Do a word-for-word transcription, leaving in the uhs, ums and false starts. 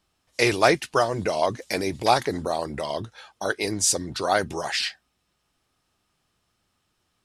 A light brown dog and a black and brown dog are in some dry brush.